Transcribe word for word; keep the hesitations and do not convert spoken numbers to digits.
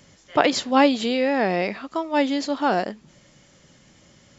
but it's Y J right how come Y J so hard